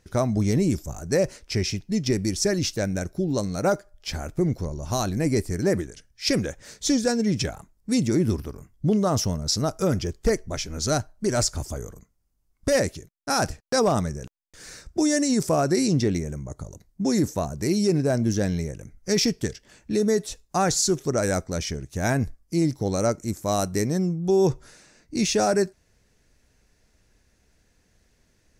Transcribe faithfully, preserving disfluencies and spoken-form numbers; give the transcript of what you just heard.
çıkan bu yeni ifade çeşitli cebirsel işlemler kullanılarak çarpım kuralı haline getirilebilir. Şimdi sizden ricam, videoyu durdurun. Bundan sonrasına önce tek başınıza biraz kafa yorun. Peki, hadi devam edelim. Bu yeni ifadeyi inceleyelim bakalım. Bu ifadeyi yeniden düzenleyelim. Eşittir. Limit h sıfıra yaklaşırken ilk olarak ifadenin bu işaret